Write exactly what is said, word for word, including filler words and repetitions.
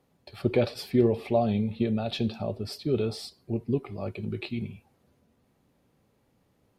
To forget his fear of flying, he imagined how the stewardess would look like in a bikini.